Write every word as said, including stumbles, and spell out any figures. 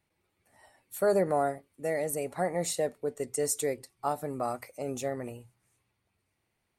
Furthermore, there is a partnership with the district Offenbach in Germany.